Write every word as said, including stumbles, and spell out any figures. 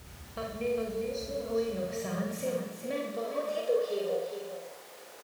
अपने बिजनेस में हुए नुकसान से मैं बहुत ही दुखी हूँ।